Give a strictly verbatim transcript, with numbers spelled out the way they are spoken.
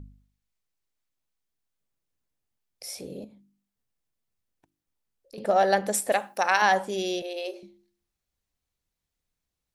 Sì. I collant strappati.